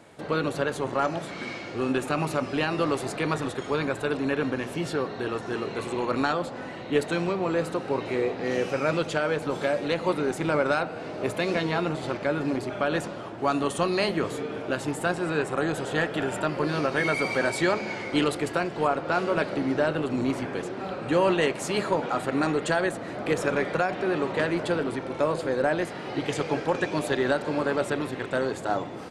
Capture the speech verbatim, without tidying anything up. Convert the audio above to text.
Pueden usar esos ramos donde estamos ampliando los esquemas en los que pueden gastar el dinero en beneficio de, los, de, los, de sus gobernados, y estoy muy molesto porque eh, Fernando Chávez, lo que, lejos de decir la verdad, está engañando a nuestros alcaldes municipales cuando son ellos, las instancias de desarrollo social, quienes están poniendo las reglas de operación y los que están coartando la actividad de los municipios. Yo le exijo a Fernando Chávez que se retracte de lo que ha dicho de los diputados federales y que se comporte con seriedad como debe hacerlo un secretario de Estado.